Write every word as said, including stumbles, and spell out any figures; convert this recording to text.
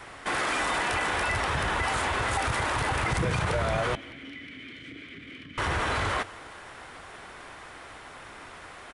Questa strada.